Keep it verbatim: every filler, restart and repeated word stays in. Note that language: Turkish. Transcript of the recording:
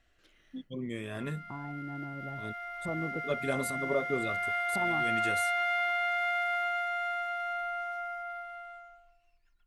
Olmuyor yani. Aynen öyle. Yani Tanıdık. burada planı sana bırakıyoruz artık. Sana Tamam. güveneceğiz.